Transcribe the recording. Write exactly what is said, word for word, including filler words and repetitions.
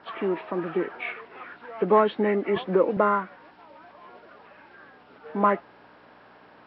rescued from the ditch. The boy's name is Đỗ Ba. My